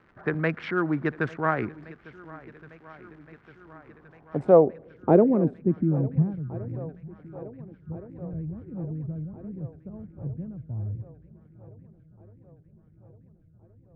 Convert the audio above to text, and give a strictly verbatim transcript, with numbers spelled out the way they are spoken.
and make sure we get this right. And so, I don't want to stick you in a category. I don't want to, I don't want to, I don't want to self-identify.